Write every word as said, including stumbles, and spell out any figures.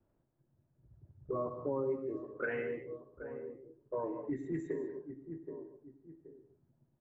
to avoid the spread of diseases.